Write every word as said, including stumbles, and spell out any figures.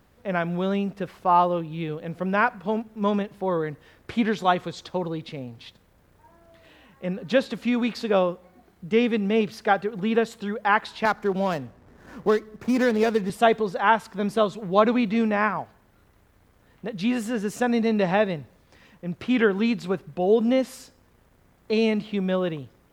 and I'm willing to follow you. And from that po- moment forward, Peter's life was totally changed. And just a few weeks ago, David Mapes got to lead us through Acts chapter one, where Peter and the other disciples ask themselves, what do we do now? That Jesus is ascending into heaven, and Peter leads with boldness and humility.